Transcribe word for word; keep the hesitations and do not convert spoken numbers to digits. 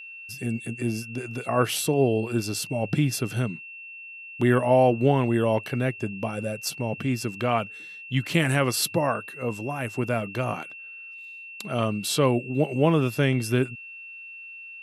in, is the, the, our soul is a small piece of him. We are all one. We are all connected by that small piece of God. You can't have a spark of life without God. Um, so w- one of the things that